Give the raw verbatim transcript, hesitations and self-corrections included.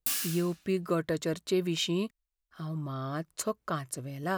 येवपी गटचर्चेविशीं हांव मातसो कांचवेलां.